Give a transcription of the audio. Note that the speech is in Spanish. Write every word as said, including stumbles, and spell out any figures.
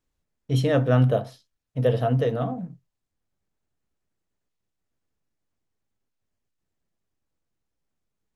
Diseño de plantas. Interesante, ¿no?